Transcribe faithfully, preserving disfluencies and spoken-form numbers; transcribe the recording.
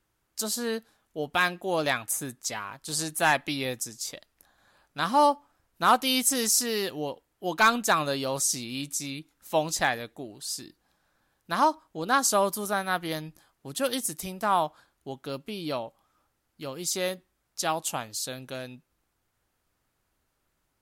就是我搬过两次家，就是在毕业之前。然后，然后第一次是我我刚讲的有洗衣机封起来的故事。然后我那时候住在那边，我就一直听到我隔壁有有一些娇喘声跟